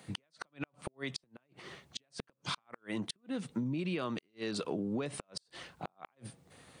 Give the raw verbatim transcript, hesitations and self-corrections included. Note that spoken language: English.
guest coming up for you tonight, Jessica Potter. Intuitive Medium is with us. Uh, I've